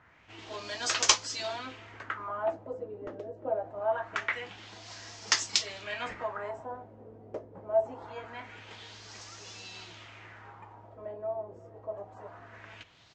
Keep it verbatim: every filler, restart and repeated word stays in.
con menos producción, más posibilidades para toda la gente, este, menos pobreza, más higiene y menos corrupción.